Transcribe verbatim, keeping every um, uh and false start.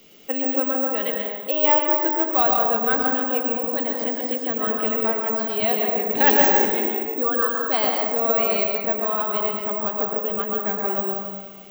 per l'informazione. E a questo proposito immagino che comunque nel centro ci siano anche le farmacie, perché funziona spesso e potremmo avere, diciamo, qualche problematica con lo